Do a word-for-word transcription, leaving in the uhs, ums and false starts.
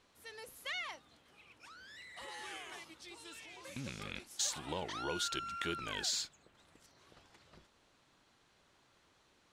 Mm, slow roasted goodness.